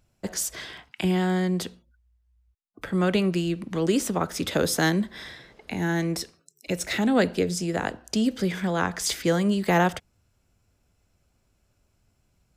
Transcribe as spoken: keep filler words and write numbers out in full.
and promoting the release of oxytocin. And it's kind of what gives you that deeply relaxed feeling you get after